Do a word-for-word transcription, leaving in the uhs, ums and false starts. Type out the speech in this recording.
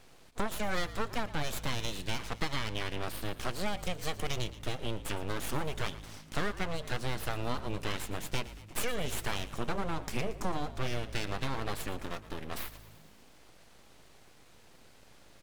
東証は東京都医師会理事で幡ヶ谷にあります田津屋キッズクリニック院長の小児科医川上和代さんをお迎えしまして、注意したい子どもの健康というテーマでお話を伺っております。